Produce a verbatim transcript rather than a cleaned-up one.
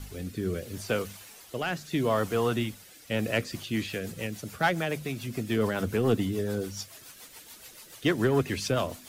and do it. And so the last two are ability and execution. And some pragmatic things you can do around ability is get real with yourself.